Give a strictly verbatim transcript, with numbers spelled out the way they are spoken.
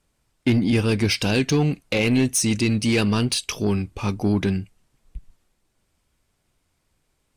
In ihrer Gestaltung ähnelt sie den Diamantthron-Pagoden.